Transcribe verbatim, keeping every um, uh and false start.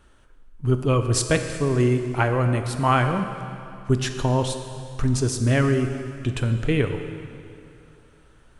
With a respectfully ironic smile, which caused Princess Mary to turn pale.